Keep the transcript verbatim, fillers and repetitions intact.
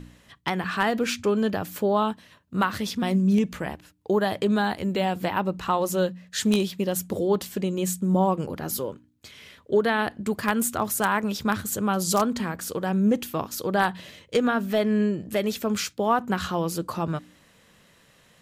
Eine halbe Stunde davor mache ich mein Meal Prep oder immer in der Werbepause schmiere ich mir das Brot für den nächsten Morgen oder so. Oder du kannst auch sagen, ich mache es immer sonntags oder mittwochs oder immer wenn, wenn ich vom Sport nach Hause komme.